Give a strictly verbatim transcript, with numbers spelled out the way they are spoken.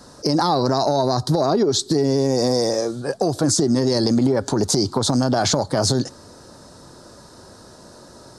en aura av att vara just eh, offensiv när det gäller miljöpolitik och sådana där saker. Alltså,